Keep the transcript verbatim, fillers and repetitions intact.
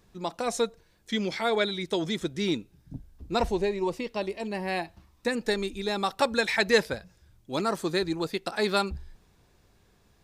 المقاصد في محاولة لتوظيف الدين. نرفض هذه الوثيقة لأنها تنتمي إلى ما قبل الحداثة، ونرفض هذه الوثيقة أيضا